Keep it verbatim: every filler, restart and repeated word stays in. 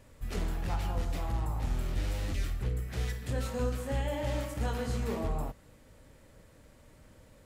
Not how far. Dress code says come as you are.